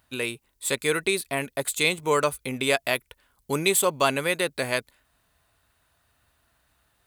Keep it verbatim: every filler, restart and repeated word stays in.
ਲਈ securities and exchange board of India act ਉੱਨੀ ਸੌ ਬੱਨਵੇਂ ਦੇ ਤਹਿਤ